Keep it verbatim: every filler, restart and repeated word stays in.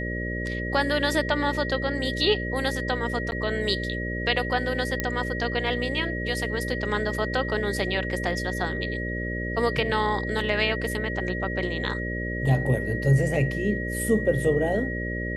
Cuando uno se toma foto con Mickey, uno se toma foto con Mickey. Pero cuando uno se toma foto con el Minion, yo sé que me estoy tomando foto con un señor que está disfrazado de Minion. Como que no, no le veo que se meta en el papel ni nada. De acuerdo, entonces aquí súper sobrado.